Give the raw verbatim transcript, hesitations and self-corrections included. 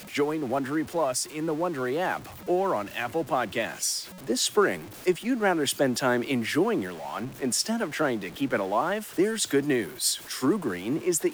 Join Wondery Plus in the Wondery app or on Apple Podcasts. This spring, if you'd rather spend time enjoying your lawn instead of trying to keep it alive, there's good news. TruGreen is the